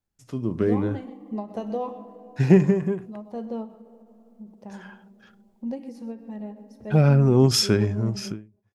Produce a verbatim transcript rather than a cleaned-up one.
Tudo bem, Dó, né? né? Nota dó, nota dó. Tá. Onde é que isso vai parar? Espero que Ah, não não sei, não sei.